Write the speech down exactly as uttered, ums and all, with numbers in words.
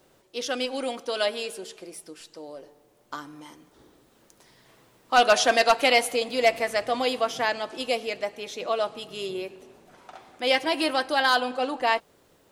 és a mi Urunktól, a Jézus Krisztustól. Amen. Hallgassa meg a keresztény gyülekezet a mai vasárnap igehirdetési alapigéjét, melyet megírva találunk a Lukács